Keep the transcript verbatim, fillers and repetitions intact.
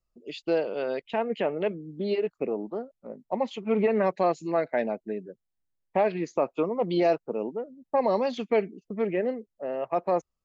İşte e, kendi kendine bir yeri kırıldı. E, Ama süpürgenin hatasından kaynaklıydı. Şarj istasyonunda bir yer kırıldı. Tamamen süpür, süpürgenin e, hatası.